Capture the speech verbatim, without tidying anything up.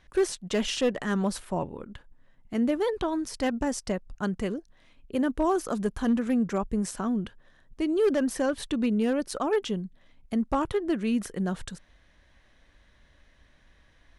Chris gestured Amos forward, and they went on step by step until, in a pause of the thundering dropping sound, they knew themselves to be near its origin and parted the reeds enough to